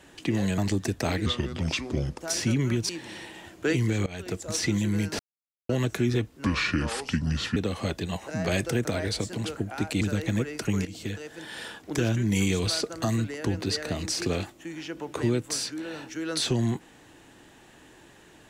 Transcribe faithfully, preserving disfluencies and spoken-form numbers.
Stimmungen handelte Tagesordnungspunkt sieben wird im erweiterten Sinne mit der Corona-Krise beschäftigen. Es wird auch heute noch weitere Tagesordnungspunkte geben, da eine dringliche der NEOS an Bundeskanzler Kurz zum